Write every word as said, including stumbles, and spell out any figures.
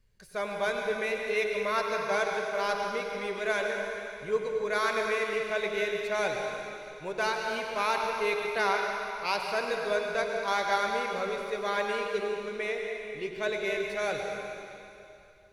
संबंध में एकमात्र दर्ज प्राथमिक विवरण युग पुराण में लिखल गेल छल, मुदा ई पाठ एकटा आसन्न द्वंद्वक आगामी भविष्यवाणीक रूपमे लिखल गेल छल।